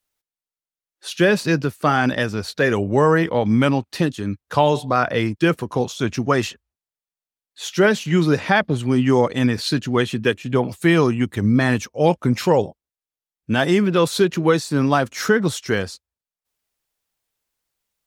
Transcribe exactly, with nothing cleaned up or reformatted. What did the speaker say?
Stress is defined as a state of worry or mental tension caused by a difficult situation. Stress usually happens when you're in a situation that you don't feel you can manage or control. Now, even though situations in life trigger stress,